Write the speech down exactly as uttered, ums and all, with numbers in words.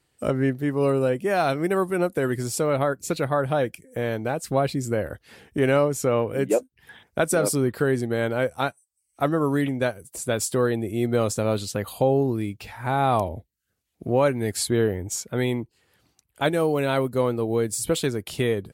I mean, people are like, yeah, we've never been up there because it's so hard, such a hard hike. And that's why she's there, you know? So it's, yep. that's absolutely yep. crazy, man. I, I, I remember reading that, that story in the email and stuff. I was just like, holy cow, what an experience. I mean, I know when I would go in the woods, especially as a kid,